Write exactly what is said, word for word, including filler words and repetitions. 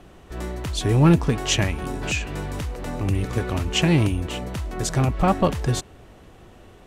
So you want to click change. And when you click on change, it's going to pop up this